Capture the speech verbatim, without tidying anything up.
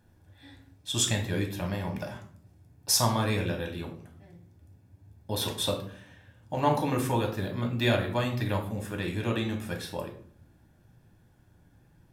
så ska inte jag yttra mig om det. Samma gäller religion. Och så, så att om någon kommer och frågar till dig, men Diari, vad är integration för dig? Hur har din uppväxt varit?